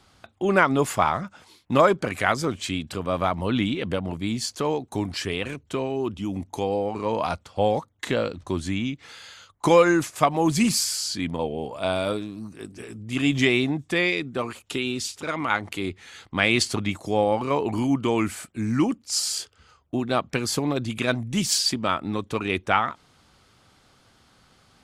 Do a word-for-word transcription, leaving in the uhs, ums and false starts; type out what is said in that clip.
Un anno fa noi per caso ci trovavamo lì, abbiamo visto concerto di un coro ad hoc, così, col famosissimo uh, dirigente d'orchestra, ma anche maestro di cuoro, Rudolf Lutz, una persona di grandissima notorietà.